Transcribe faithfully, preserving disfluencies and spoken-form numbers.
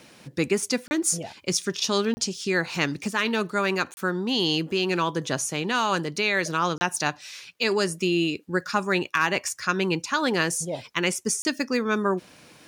The biggest difference yeah. is for children to hear him. Because I know growing up for me, being in all the Just Say No and the dares and all of that stuff, it was the recovering addicts coming and telling us. Yeah. And I specifically remember